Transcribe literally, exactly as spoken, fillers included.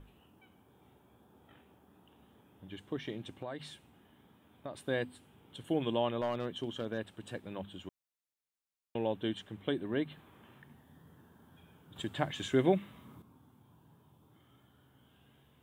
and just push it into place. That's there to form the liner liner. It's also there to protect the knot as well. All I'll do to complete the rig is to attach the swivel.